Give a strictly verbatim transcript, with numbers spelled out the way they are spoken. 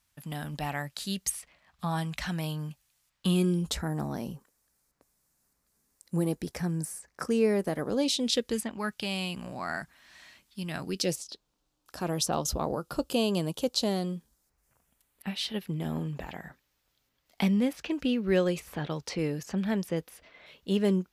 have known better keeps on coming internally. When it becomes clear that a relationship isn't working, or, you know, we just cut ourselves while we're cooking in the kitchen, I should have known better. And this can be really subtle too. Sometimes it's even